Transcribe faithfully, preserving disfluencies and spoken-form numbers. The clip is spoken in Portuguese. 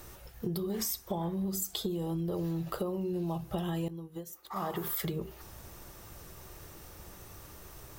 Dois povos que andam um cão em uma praia no vestuário frio.